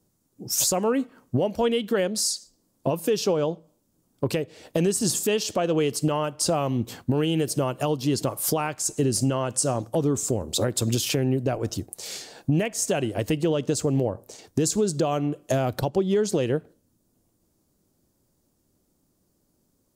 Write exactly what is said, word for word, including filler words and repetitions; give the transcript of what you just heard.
Summary, one point eight grams of fish oil. Okay, and this is fish, by the way. It's not um, marine, it's not algae, it's not flax, it is not um, other forms. All right, so I'm just sharing that with you. Next study, I think you'll like this one more. This was done a couple years later.